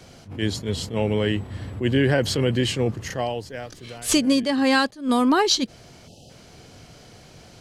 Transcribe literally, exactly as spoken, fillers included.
Business normally. We do have some additional patrols out today. Sydney'de hayatın normal şekilde